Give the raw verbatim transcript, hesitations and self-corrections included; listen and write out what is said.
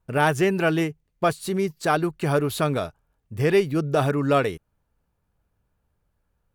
राजेन्द्रले पश्चिमी चालुक्यहरूसँग धेरै युद्धहरू लडे।